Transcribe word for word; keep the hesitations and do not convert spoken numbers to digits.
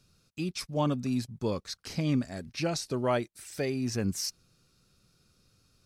each one of these books came at just the right phase and